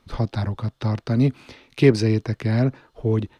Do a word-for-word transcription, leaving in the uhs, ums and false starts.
határokat tartani. Képzeljétek el, hogy